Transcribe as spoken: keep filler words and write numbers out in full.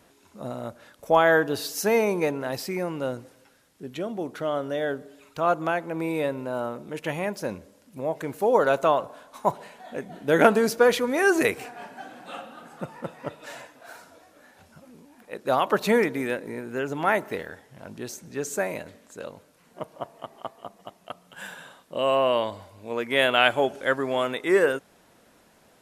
uh, choir to sing, and I see on the, the Jumbotron there, Todd McNamee and uh, Mister Hansen walking forward. I thought, oh, they're going to do special music. The opportunity, there's a mic there. I'm just, just saying. So, oh, well, again, I hope everyone is.